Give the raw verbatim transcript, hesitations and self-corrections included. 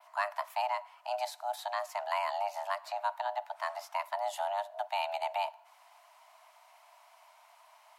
quarta-feira, em discurso na Assembleia Legislativa pelo deputado Stephanie Júnior, do P M D B.